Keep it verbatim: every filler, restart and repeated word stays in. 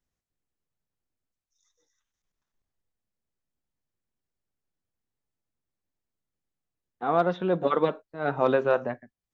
আমার আসলে বরবাদটা হলে যাওয়ার দেখা